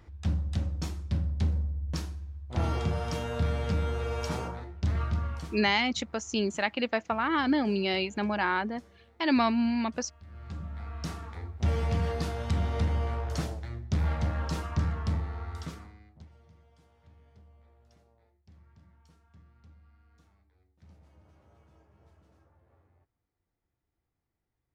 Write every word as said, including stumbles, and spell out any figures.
Né, tipo assim, será que ele vai falar: "Ah, não, minha ex-namorada era uma uma pessoa".